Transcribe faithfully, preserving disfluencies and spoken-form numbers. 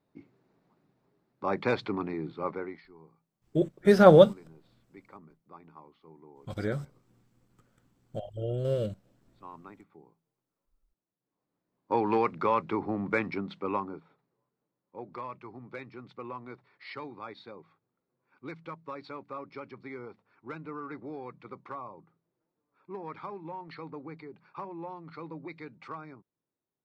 Thy testimonies are very sure. 오, 회사원? 아, 그래요? 오. Psalm ninety-four. O Lord God, to whom vengeance belongeth, O God, to whom vengeance belongeth, show thyself. Lift up thyself, thou judge of the earth. Render a reward to the proud. Lord, how long shall the wicked, how long shall the wicked triumph?